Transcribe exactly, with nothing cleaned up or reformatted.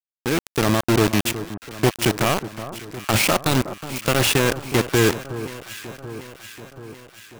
która ma urodzić chłopczyka, a szatan stara się jakby